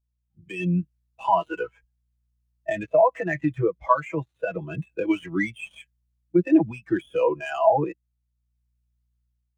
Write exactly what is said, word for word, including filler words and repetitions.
been positive. And it's all connected to a partial settlement that was reached within a week or so now